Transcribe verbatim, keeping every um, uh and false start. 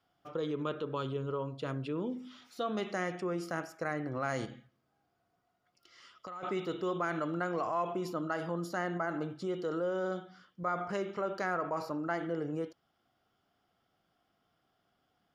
ប្រិយមិត្តរបស់យើងរងចាំយូរសូមមេត្តាជួយ Subscribe និង Like ក្រោយពីទទួលបានដំណឹងល្អពីសម្ដេចហ៊ុនសែនបានបញ្ជាទៅលើបាទ page ផ្លូវការរបស់សម្ដេចនៅល្ងាច